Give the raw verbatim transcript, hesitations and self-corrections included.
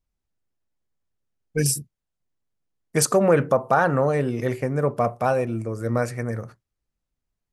Pues es como el papá, ¿no? El, el género papá de los demás géneros.